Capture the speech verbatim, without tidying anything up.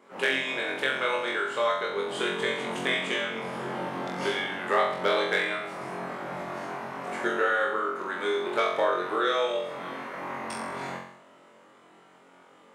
Chain and ten millimeter socket with six inch extension to drop the belly pan. Screwdriver to remove the top part of the grill.